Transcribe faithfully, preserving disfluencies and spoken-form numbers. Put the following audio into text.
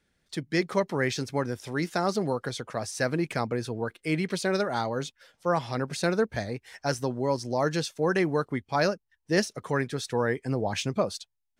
To big corporations, more than three thousand workers across seventy companies will work eighty percent of their hours for one hundred percent of their pay as the world's largest four-day workweek pilot. This, according to a story in the Washington Post.